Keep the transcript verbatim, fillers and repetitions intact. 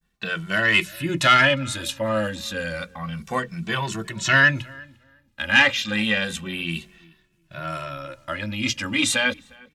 Uh, very few times as far as uh, on important bills were concerned. And actually, as we uh, are in the Easter recess,